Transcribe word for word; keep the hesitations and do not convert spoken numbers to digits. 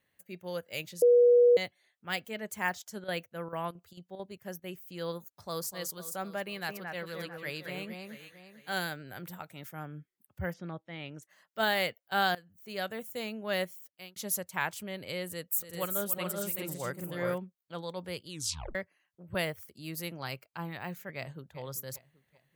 people with anxious might get attached to like the wrong people because they feel closeness close, with somebody close, and that's what that's they're what really craving. craving. Um, I'm talking from personal things, but uh, the other thing with anxious attachment is it's, it's one of those one things, of those that you can work you can through work. a little bit easier with using like I I forget who told us this.